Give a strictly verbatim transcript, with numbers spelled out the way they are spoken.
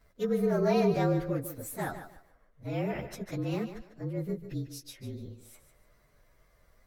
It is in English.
It was in a land down towards the south. There I took a nap under the beech trees.